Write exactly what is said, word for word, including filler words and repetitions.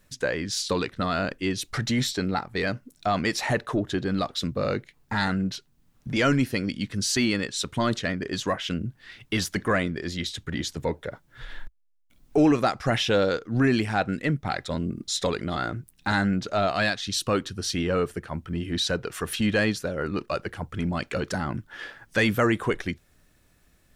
These days, Stolichnaya is produced in Latvia. Um, it's headquartered in Luxembourg, and the only thing that you can see in its supply chain that is Russian is the grain that is used to produce the vodka. All of that pressure really had an impact on Stolichnaya. And uh, I actually spoke to the C E O of the company, who said that for a few days there, it looked like the company might go down. They very quickly